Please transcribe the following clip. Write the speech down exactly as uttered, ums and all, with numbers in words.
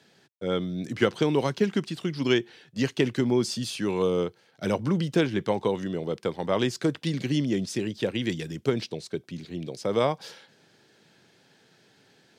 Euh, et puis après, on aura quelques petits trucs. Je voudrais dire quelques mots aussi sur... Euh, alors, Blue Beetle, je ne l'ai pas encore vu, mais on va peut-être en parler. Scott Pilgrim, il y a une série qui arrive et il y a des punchs dans Scott Pilgrim, dans ça va.